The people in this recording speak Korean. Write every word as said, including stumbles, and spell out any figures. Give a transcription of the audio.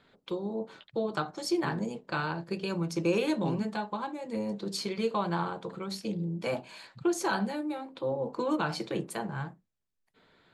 또 뭐 나쁘진 않으니까 그게 뭐 이제 매일 음, 먹는다고 하면은 또 질리거나 또 그럴 수 있는데 그렇지 않으면 또 그 맛이 또 있잖아.